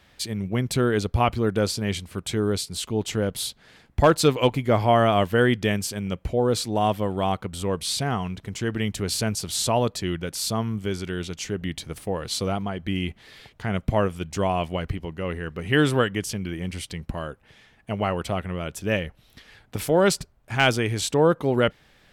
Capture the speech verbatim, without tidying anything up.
In winter is a popular destination for tourists and school trips. Parts of Aokigahara are very dense, and the porous lava rock absorbs sound, contributing to a sense of solitude that some visitors attribute to the forest. So that might be kind of part of the draw of why people go here. But here's where it gets into the interesting part and why we're talking about it today. The forest has a historical reputation